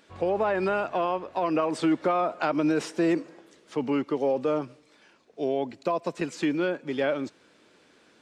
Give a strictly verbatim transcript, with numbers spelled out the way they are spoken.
På vegne av Arendalsuka, Amnesty, Forbrukerrådet og Datatilsynet vil jeg ønske